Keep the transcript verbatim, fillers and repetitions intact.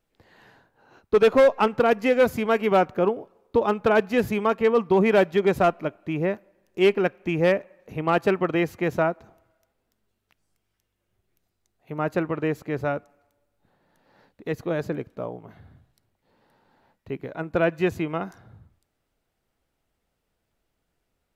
तो देखो अंतर्राज्यीय अगर सीमा की बात करूं तो अंतर्राज्यीय सीमा केवल दो ही राज्यों के साथ लगती है। एक लगती है हिमाचल प्रदेश के साथ, हिमाचल प्रदेश के साथ, इसको ऐसे लिखता हूं मैं, ठीक है। अंतर्राज्यीय सीमा